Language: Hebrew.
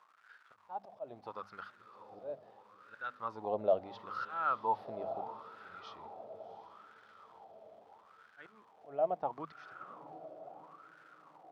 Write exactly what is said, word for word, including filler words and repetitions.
אתה תוכל למצוא את עצמך, לדעת מה זה גורם להרגיש לך באופן ייחודי אישי. האם עולם התרבות השתנה?